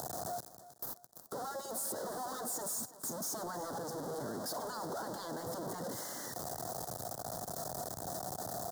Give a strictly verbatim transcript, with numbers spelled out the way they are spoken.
Who needs, who wants to see what happens with the hearings? Although, again, I think that